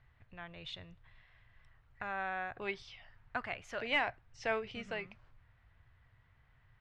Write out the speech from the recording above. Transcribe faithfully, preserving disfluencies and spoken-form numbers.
in our nation. Uh, Oy. Okay, so... But yeah, so he's mm-hmm. like...